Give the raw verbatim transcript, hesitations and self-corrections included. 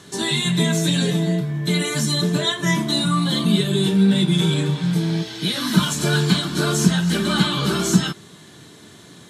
So you can feel it, it is impending doom, and yet it may be you. Imposter, imperceptible.